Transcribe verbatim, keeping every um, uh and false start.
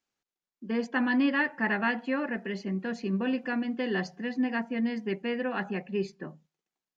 De esta manera, Caravaggio representó simbólicamente las tres negaciones de Pedro hacia Cristo.